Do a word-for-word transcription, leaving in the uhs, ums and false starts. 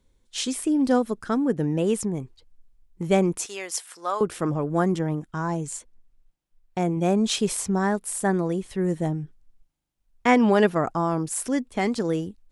She seemed overcome with amazement. Then tears flowed from her wondering eyes. And then she smiled sunnily through them. And one of her arms slid tenderly